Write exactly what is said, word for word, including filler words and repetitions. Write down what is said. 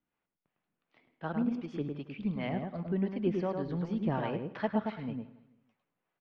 Parmi les spécialités culinaires, on peut noter des sortes de zongzi carrés, très parfumés.